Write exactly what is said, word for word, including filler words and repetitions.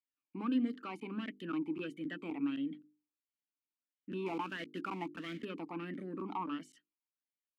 Monimutkaisin markkinointiviestintätermein. Mia läväytti kannettavan tietokoneen ruudun alas.